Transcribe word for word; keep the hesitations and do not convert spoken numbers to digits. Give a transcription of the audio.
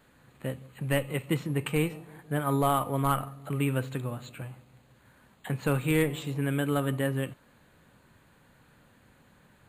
That, that if this is the case, then Allah will not leave us to go astray. And so here she's in the middle of a desert.